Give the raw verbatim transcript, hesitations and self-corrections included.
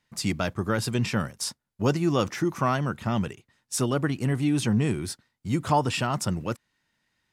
To you by Progressive Insurance. Whether you love true crime or comedy, celebrity interviews or news, you call the shots on what